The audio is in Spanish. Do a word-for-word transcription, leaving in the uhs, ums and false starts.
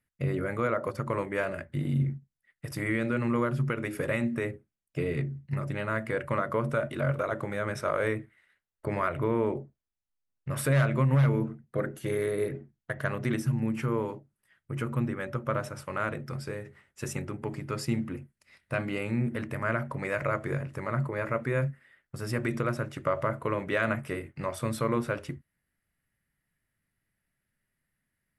Eh, yo vengo de la costa colombiana y estoy viviendo en un lugar súper diferente que no tiene nada que ver con la costa y la verdad la comida me sabe como algo, no sé, algo nuevo porque acá no utilizan mucho, muchos condimentos para sazonar, entonces se siente un poquito simple. También el tema de las comidas rápidas, el tema de las comidas rápidas, no sé si has visto las salchipapas colombianas que no son solo salchipapas